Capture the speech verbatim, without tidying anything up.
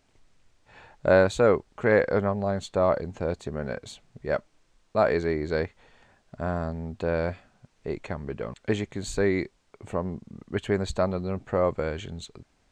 Uh, so create an online start in thirty minutes. Yep, that is easy, and uh, it can be done. As you can see from between the standard and pro versions,